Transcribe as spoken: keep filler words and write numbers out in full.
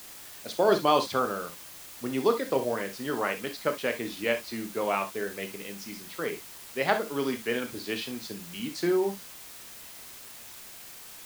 As far as Miles Turner, when you look at the Hornets, and you're right, Mitch Kupchak has yet to go out there and make an in-season trade. They haven't really been in a position to need to.